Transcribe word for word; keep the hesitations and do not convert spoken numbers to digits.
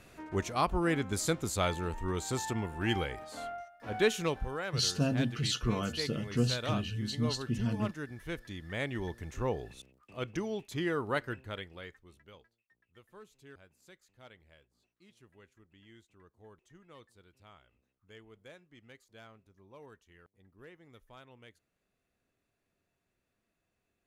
which operated the synthesizer through a system of relays. Additional parameters the standard had to prescribes be that address set up using over two hundred fifty manual controls. A dual-tier record-cutting lathe was built. The first tier had six cutting heads, each of which would be used to record two notes at a time. They would then be mixed down to the lower tier, engraving the final mix.